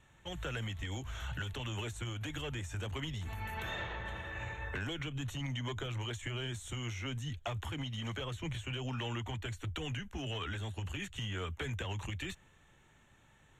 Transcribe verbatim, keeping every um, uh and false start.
Quant à la météo, le temps devrait se dégrader cet après-midi. Le job dating du bocage bressuirais ce jeudi après-midi. Une opération qui se déroule dans le contexte tendu pour les entreprises qui peinent à recruter.